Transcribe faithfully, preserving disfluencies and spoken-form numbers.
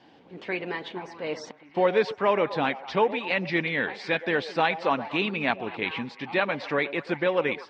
in three-dimensional space. For this prototype, Tobii engineers set their sights on gaming applications to demonstrate its abilities.